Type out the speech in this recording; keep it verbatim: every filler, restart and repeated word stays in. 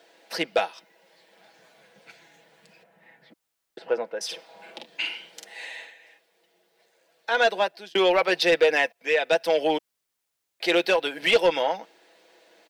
Trip bar. Présentation. À ma droite, toujours Robert J. Bennett, né à Bâton Rouge, qui est l'auteur de huit romans